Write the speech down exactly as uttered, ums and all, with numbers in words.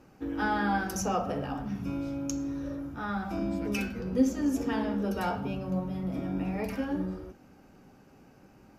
Um, so I'll play that one. Um, this is kind of about being a woman in America.